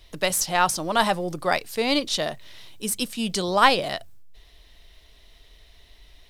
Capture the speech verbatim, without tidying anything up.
the best house, I want to have all the great furniture, is if you delay it,